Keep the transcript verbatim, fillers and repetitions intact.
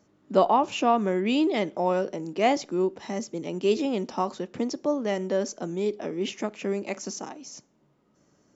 The offshore marine and oil and gas group has been engaging in talks with principal lenders amid a restructuring exercise.